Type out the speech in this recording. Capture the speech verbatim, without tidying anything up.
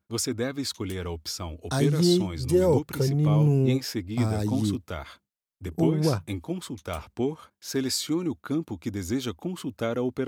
Você deve escolher a opção Operações no menu principal e em seguida Consultar. Depois, em Consultar por, selecione o campo que deseja consultar a operação.